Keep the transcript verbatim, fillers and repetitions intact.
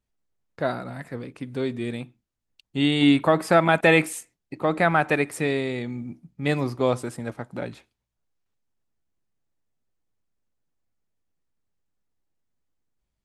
Caraca, velho, que doideira, hein? E qual que é a matéria que, c- qual que é a matéria que você menos gosta, assim, da faculdade?